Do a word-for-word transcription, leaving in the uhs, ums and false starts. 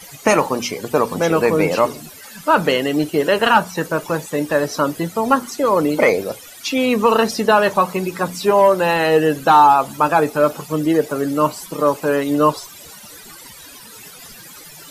Te lo concedo, te lo concedo, lo è concedo. Vero. Va bene Michele, grazie per queste interessanti informazioni. Prego. Ci vorresti dare qualche indicazione da magari per approfondire per il nostro per i nostri